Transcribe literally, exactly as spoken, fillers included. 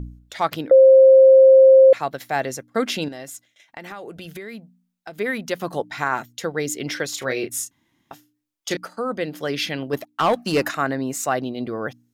talking how the Fed is approaching this and how it would be very a very difficult path to raise interest rates to curb inflation without the economy sliding into a recession.